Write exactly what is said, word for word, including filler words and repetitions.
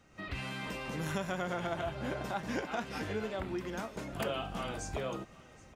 Anything I'm leaving out? Uh, on a scale.